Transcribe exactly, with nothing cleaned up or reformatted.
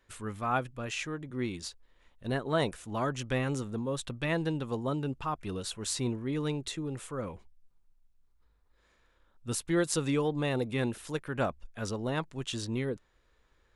revived by sure degrees, and at length large bands of the most abandoned of a London populace were seen reeling to and fro. The spirits of the old man again flickered up, as a lamp which is near it